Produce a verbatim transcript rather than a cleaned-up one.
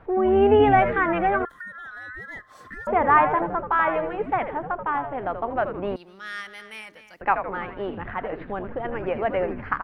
อุ้ยดีเลยค่ะนี่ก็ยังเสียดายจังสปายังไม่เสร็จถ้าสปาเสร็จเราต้องแบบดีมากแน่ๆเดี๋ยวจะกลับมาอีกนะคะเดี๋ยวชวนเพื่อนมาเยอะกว่าเดิมค่ะ